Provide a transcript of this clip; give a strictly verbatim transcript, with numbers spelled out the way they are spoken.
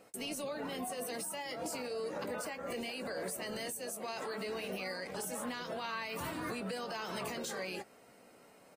These ordinances are set to protect the neighbors, and this is what we're doing here. This is not why we build out in the country.